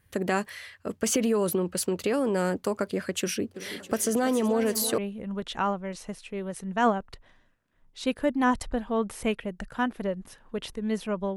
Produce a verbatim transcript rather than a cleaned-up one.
тогда по-серьезному посмотрела на то, как я хочу жить. Подсознание может все. She could not but hold sacred the confidence which the miserable